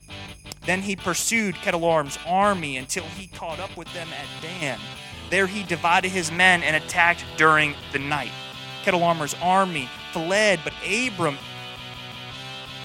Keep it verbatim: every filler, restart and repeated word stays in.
Then he pursued Chedorlaomer's army until he caught up with them at Dan. There he divided his men and attacked during the night. Chedorlaomer's army fled, but Abram